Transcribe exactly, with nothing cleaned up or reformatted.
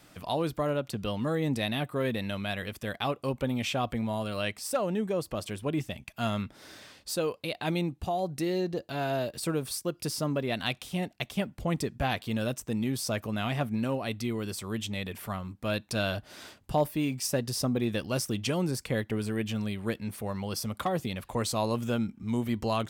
I've always brought it up to Bill Murray and Dan Aykroyd, and no matter if they're out opening a shopping mall, they're like, so, new Ghostbusters, what do you think? Um, so, I mean, Paul did uh, sort of slip to somebody, and I can't I can't point it back. You know, that's the news cycle now. I have no idea where this originated from, but uh, Paul Feig said to somebody that Leslie Jones's character was originally written for Melissa McCarthy, and of course, all of the movie blogs